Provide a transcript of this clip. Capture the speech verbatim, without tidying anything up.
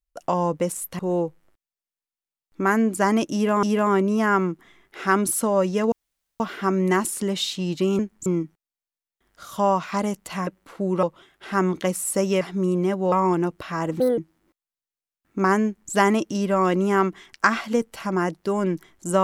آبستو. من زن ایران ایرانیم، همسایه و هم نسل شیرین، خواهر تپور و هم قصه مینه و آن و پروین. من زن ایرانیم، اهل تمدن،